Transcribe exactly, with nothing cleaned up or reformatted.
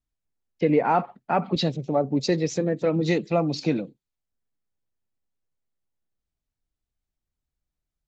चलिए आप आप कुछ ऐसा सवाल पूछे जिससे मैं थोड़ा मुझे थोड़ा मुश्किल हो।